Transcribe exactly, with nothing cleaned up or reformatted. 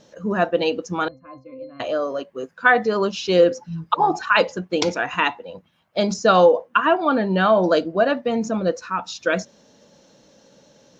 who have been able to monetize their N I L, like with car dealerships, all types of things are happening. And so I want to know, like, what have been some of the top stress